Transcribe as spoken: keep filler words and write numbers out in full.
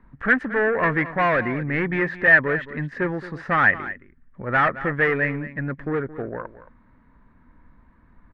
The principle of equality may be established in civil society without prevailing in the political world.